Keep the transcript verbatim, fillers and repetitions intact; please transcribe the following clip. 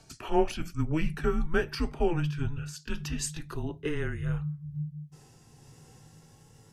part of the Waco Metropolitan Statistical Area.